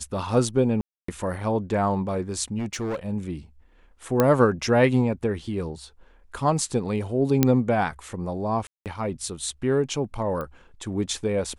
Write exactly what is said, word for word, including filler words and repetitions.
The husband and wife are held down by this mutual envy, forever dragging at their heels, constantly holding them back from the lofty heights of spiritual power to which they aspire.